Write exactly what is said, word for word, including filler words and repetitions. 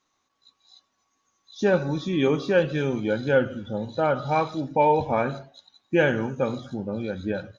线幅器由线性元件组成，但它不包含电容等储能元件。